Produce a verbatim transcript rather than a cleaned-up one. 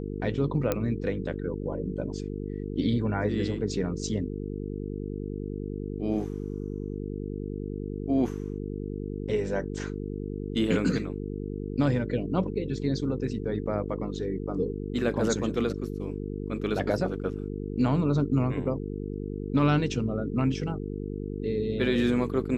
A ellos lo compraron en treinta, creo, cuarenta, no sé. Y una vez les Sí. ofrecieron cien. Uf, uf. Exacto. Y dijeron que no. No, dijeron que no. No, porque ellos quieren su lotecito ahí para cuando se, cuando ¿Y la casa construyan cuánto su les casa. costó? ¿Cuánto les ¿La costó casa? esa casa? No, no, las han- no la han Mm. comprado. No la han hecho, no, la- no han hecho nada. Pero yo Eh, sí me acuerdo que